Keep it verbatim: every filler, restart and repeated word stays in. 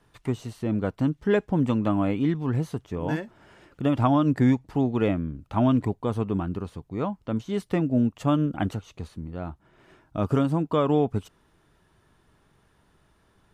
투표 시스템 같은 플랫폼 정당화의 일부를 했었죠. 네. 그다음에 당원 교육 프로그램, 당원 교과서도 만들었었고요. 그다음에 시스템 공천 안착시켰습니다. 어, 그런 성과로 백